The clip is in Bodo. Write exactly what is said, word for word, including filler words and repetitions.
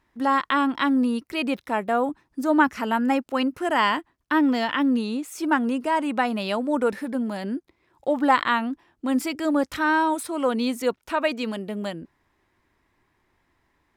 जेब्ला आं आंनि क्रेडिट कार्डआव जमा खालामनाय पइन्टफोरा आंनो आंनि सिमांनि गारि बायनायाव मदद होदोंमोन, अब्ला आं मोनसे गोमोथाव सल'नि जोबथा बायदि मोनदोंमोन।